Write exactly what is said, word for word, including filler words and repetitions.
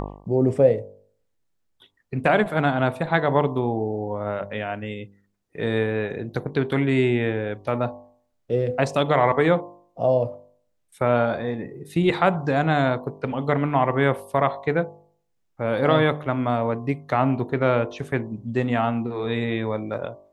بألوفات. انت عارف، انا انا في حاجه برضو، آه، يعني آه، انت كنت بتقول لي آه، بتاع ده، ايه؟ عايز تأجر عربيه. اه. ففي حد انا كنت مأجر منه عربيه في فرح كده، فايه اه. رأيك لما اوديك عنده كده تشوف الدنيا عنده ايه، ولا